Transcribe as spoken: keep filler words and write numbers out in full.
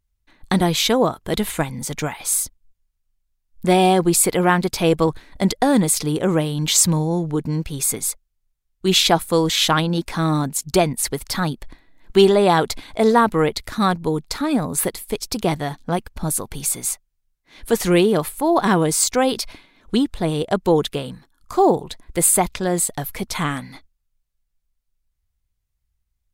and I show up at a friend's address. There we sit around a table and earnestly arrange small wooden pieces. We shuffle shiny cards dense with type. We lay out elaborate cardboard tiles that fit together like puzzle pieces. For three or four hours straight, we play a board game called The Settlers of Catan.